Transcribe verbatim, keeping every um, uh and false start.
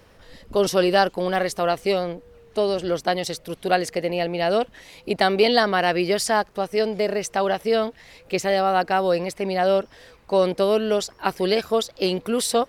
consolidar con una restauración todos los daños estructurales que tenía el mirador, y también la maravillosa actuación de restauración que se ha llevado a cabo en este mirador con todos los azulejos e incluso